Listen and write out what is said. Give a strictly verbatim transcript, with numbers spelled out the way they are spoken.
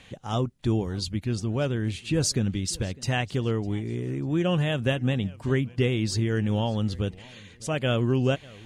outdoors because the weather is just going to be spectacular. We we don't have that many great days here in New Orleans, but it's like a roulette.